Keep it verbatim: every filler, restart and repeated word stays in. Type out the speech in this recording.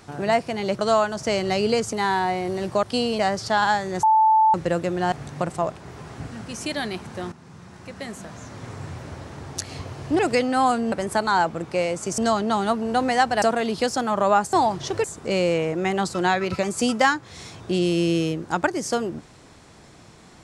Me la dejen en el escodo, no sé, en la iglesia, en el Corquín, allá, en la... pero que me la dejen, por favor. Los que hicieron esto, ¿qué pensás? No creo que no, no pensar nada, porque si no, no, no, no me da para ser religioso, no robás. No, yo creo que eh, menos una virgencita y aparte son...